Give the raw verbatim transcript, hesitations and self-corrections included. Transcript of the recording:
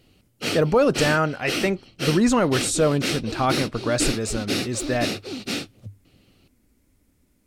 Yeah, to boil it down, I think the reason why we're so interested in talking about progressivism is that